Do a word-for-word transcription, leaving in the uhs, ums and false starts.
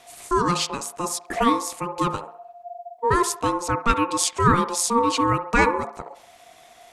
Foolishness, this praise forgiven. Most things are better destroyed as soon as you are done with them.